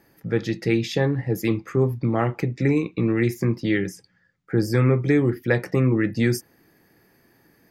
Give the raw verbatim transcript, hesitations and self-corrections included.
vegetation has improved markedly in recent years, presumably reflecting reduced